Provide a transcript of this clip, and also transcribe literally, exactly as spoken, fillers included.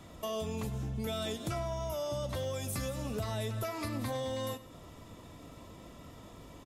Ngài lo bồi dưỡng lại tâm hồn.